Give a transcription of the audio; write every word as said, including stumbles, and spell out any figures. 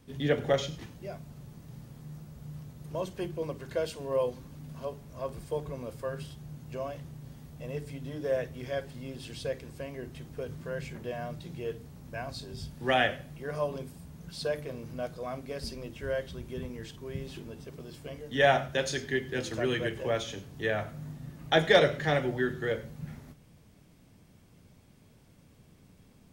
You have a question? Yeah. Most people in the percussion world have, have the fulcrum in the first joint, and if you do that, you have to use your second finger to put pressure down to get bounces. Right. You're holding second knuckle. I'm guessing that you're actually getting your squeeze from the tip of this finger? Yeah, that's a good, that's a really good that? question. Yeah. I've got a kind of a weird grip.